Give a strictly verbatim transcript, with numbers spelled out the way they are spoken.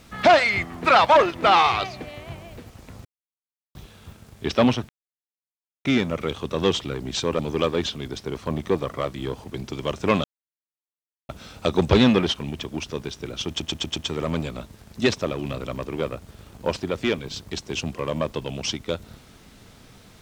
¡Hey, Travoltas! Estamos aquí en R J dos, la emisora modulada y sonido estereofónico de Radio Juventud de Barcelona, acompañándoles con mucho gusto desde las ocho de la mañana y hasta la una de la madrugada. Oscilaciones, este es un programa todo música